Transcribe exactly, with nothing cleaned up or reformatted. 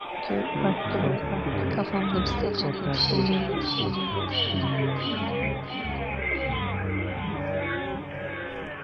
Dur, bak dur bak. Kafamda bir seçenek bir şey.